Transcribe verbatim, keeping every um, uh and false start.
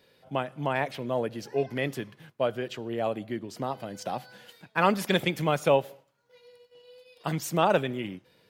My, my actual knowledge is augmented by virtual reality Google smartphone stuff. And I'm just going to think to myself, I'm smarter than you.